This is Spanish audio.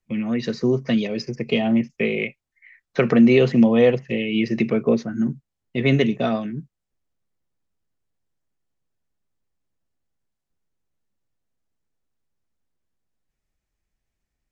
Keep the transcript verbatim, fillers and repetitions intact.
¿no? Y se asustan y a veces se quedan este, sorprendidos sin moverse y ese tipo de cosas, ¿no? Es bien delicado, ¿no?